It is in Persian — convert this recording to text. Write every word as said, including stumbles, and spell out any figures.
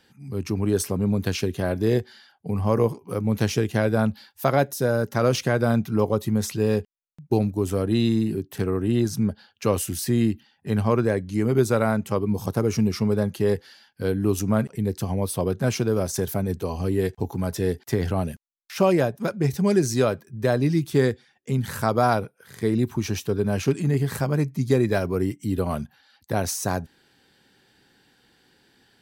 جمهوری اسلامی منتشر کرده اونها رو منتشر کردن. فقط تلاش کردند لغاتی مثل بمبگذاری، تروریسم، جاسوسی اینها رو در گیومه بذارن تا به مخاطبشون نشون بدن که لزوما این اتهامات ثابت نشده و صرفاً ادعاهای حکومت تهرانه. شاید و به احتمال زیاد دلیلی که این خبر خیلی پوشش داده نشد اینه که خبر دیگری درباره ایران در صدر